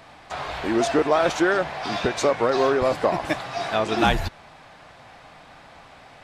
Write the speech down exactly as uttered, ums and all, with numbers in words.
He was good last year. He picks up right where he left off. That was a nice